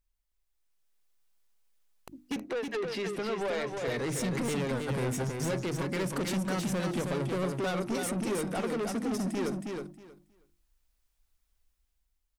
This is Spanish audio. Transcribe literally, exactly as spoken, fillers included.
El chiste no puede ser, es increíble lo que dices. O sea que porque eres coche no se le para los juegos, claro, tiene sentido, claro que no tiene sentido.